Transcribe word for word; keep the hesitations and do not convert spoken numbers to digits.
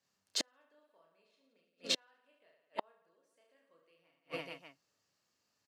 चार दो फॉर्मेशन में चार हिटर और दो सेटर होते हैं।